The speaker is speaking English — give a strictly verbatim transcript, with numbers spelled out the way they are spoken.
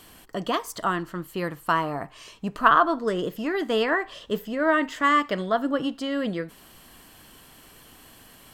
a guest on from Fear to Fire. You probably, if you're there, if you're on track and loving what you do and you're